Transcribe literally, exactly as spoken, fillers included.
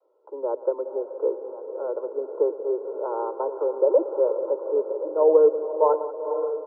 Looking at the Median State, uh, the Median State is uh, microendemic. Uh, it is nowhere but